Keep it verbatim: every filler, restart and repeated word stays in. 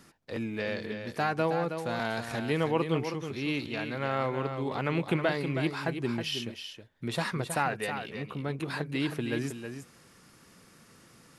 ال- البتاع دوت. فخلينا برضو نشوف ايه يعني. انا برضو انا ممكن بقى نجيب حد مش مش احمد سعد يعني. ممكن بقى نجيب حد ايه في اللذيذ